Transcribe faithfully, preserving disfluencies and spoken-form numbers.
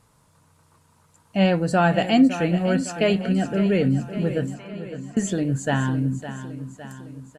Air was either entering or escaping at the rim with a sizzling sound.